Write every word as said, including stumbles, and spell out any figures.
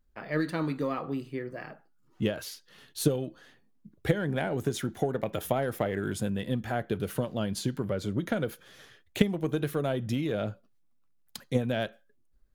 Every time we go out, we hear that. Yes. So pairing that with this report about the firefighters and the impact of the frontline supervisors, we kind of came up with a different idea, and that